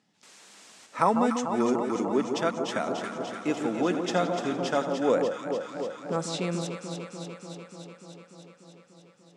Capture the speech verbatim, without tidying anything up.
How much wood would a woodchuck chuck if a woodchuck could chuck wood? Nós tínhamos